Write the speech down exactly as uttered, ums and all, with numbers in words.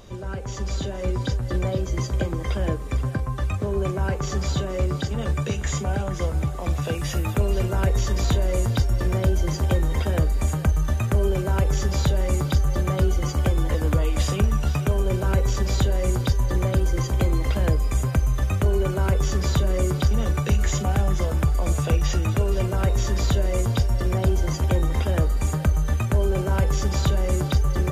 Lights and strobes, the lasers in the club. All the lights and strobes, you know, big smiles on, on faces. All the lights and strobes, the lasers in the club. All the lights and strobes, the lasers in the, in the rave scene. All the lights and strobes, the lasers in the club. All the lights and strobes, you know, big smiles on, on faces. All the lights and strobes, the lasers in the club. All the lights and strobes, the